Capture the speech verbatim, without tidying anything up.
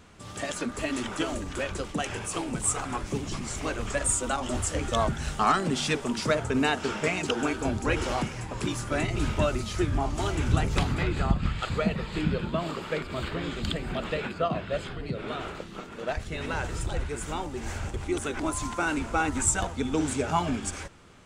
Passing pen and dome, wrapped up like a tomb inside my Gucci sweater vest that I won't take off. I earn the ship, I'm trapping out the band, I ain't gonna break off. A piece for anybody, treat my money like I'm made off. I'd rather be alone to face my dreams and take my days off. That's real life. But I can't lie, this life gets lonely. It feels like once you finally find yourself, you lose your homies.